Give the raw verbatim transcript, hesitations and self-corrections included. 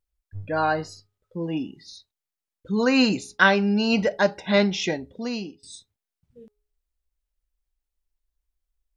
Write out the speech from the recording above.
Guys, please. Please, I need attention, please.